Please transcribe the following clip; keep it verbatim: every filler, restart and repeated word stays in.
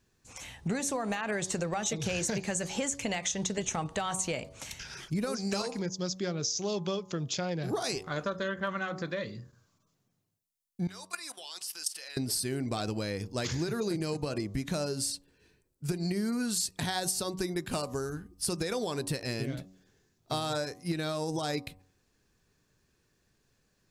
Bruce Ohr matters to the Russia case because of his connection to the Trump dossier. You don't Those know documents must be on a slow boat from China. Right. I thought they were coming out today. Nobody wants this to end soon, by the way. Like, literally nobody, because the news has something to cover, so they don't want it to end. Yeah. Uh, you know, like,